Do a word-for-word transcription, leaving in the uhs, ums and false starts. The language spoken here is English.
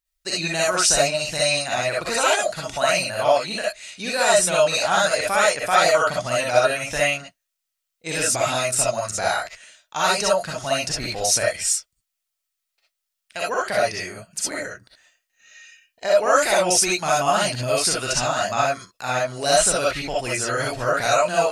that you never say anything. I know, because I don't complain at all. You know, you guys know me. I'm, if I if I ever complain about anything, it is behind someone's back. I don't complain to people's face. At work I do. It's weird. At work I will speak my mind most of the time. I'm I'm less of a people pleaser at work. I don't know